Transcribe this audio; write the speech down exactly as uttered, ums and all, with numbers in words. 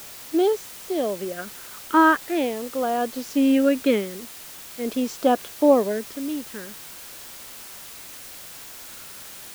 "Miss Sylvia, I am glad to see you again," and he stepped forward to meet her.